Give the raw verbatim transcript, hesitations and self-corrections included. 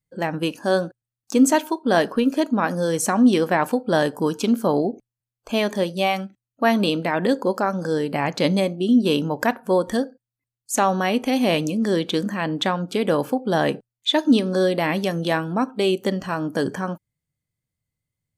làm việc hơn. Chính sách phúc lợi khuyến khích mọi người sống dựa vào phúc lợi của chính phủ. Theo thời gian, quan niệm đạo đức của con người đã trở nên biến dị một cách vô thức. Sau mấy thế hệ những người trưởng thành trong chế độ phúc lợi, rất nhiều người đã dần dần mất đi tinh thần tự thân.